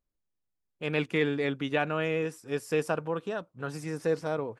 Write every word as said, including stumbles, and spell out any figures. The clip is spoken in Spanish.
en el que el, el villano es, es César Borgia. No sé si es César o,